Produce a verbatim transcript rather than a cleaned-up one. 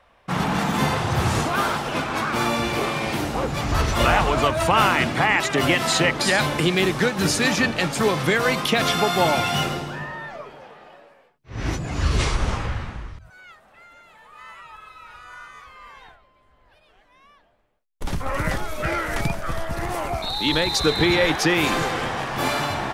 That was a fine pass to get six. Yep, he made a good decision and threw a very catchable ball. He makes the P A T.